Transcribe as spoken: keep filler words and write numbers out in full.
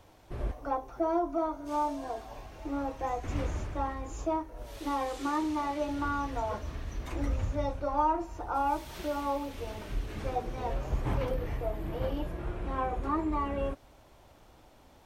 Капкал Багранов, Batista, Norman Narimano. The doors are closing. The next station is Norman Narimano.